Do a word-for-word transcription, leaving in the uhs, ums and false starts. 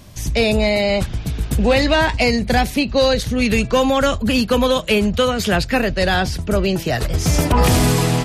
En eh, Huelva el tráfico es fluido y cómodo, y cómodo en todas las carreteras provinciales.